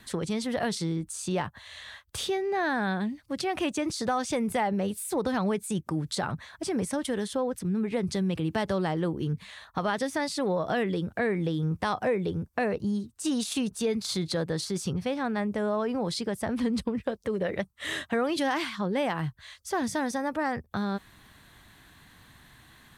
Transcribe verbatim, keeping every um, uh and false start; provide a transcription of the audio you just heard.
我今天是不是二十七啊？天哪，我竟然可以坚持到现在，每一次我都想为自己鼓掌，而且每次都觉得说我怎么那么认真，每个礼拜都来录音。好吧，这算是我二零二零到二零二一继续坚持着的事情，非常难得哦，因为我是一个三分钟热度的人，很容易觉得哎好累啊，算了算了算了，那不然呃